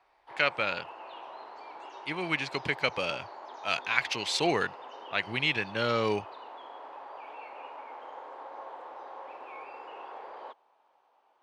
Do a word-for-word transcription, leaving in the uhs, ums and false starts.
Pick up a. Even if we just go pick up a, a actual sword, like we need to know.